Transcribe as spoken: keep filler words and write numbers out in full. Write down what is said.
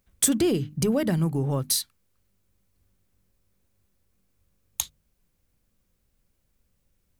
Today, the weather no go hot.